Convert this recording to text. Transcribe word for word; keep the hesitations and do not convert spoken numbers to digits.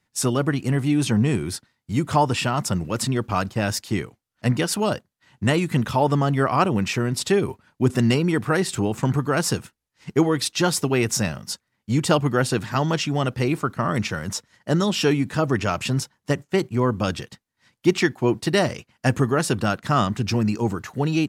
Celebrity interviews or news, you call the shots on what's in your podcast queue. And guess what? Now you can call them on your auto insurance too with the Name Your Price tool from Progressive. It works just the way it sounds. You tell Progressive how much you want to pay for car insurance, and they'll show you coverage options that fit your budget. Get your quote today at progressive dot com to join the over twenty-eight